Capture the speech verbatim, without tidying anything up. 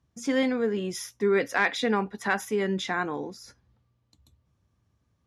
Insulin release through its action on potassium channels.